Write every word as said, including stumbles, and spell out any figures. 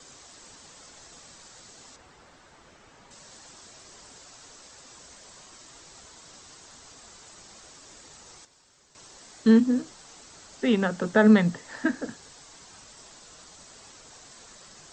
Ujú. Sí, no, totalmente.